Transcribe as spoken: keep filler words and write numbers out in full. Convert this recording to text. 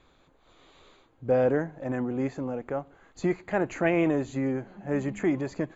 better, and then release and let it go. So you can kind of train as you as you treat. Just can,